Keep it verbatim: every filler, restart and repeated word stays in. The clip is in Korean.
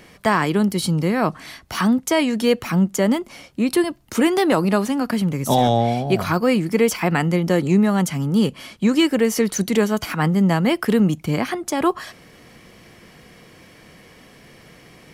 있다 이런 뜻인데요. 방자 유기의 방자는 일종의 브랜드명이라고 생각하시면 되겠어요. 어. 이 과거에 유기를 잘 만들던 유명한 장인이 유기 그릇을 두드려서 다 만든 다음에 그릇 밑에 한자로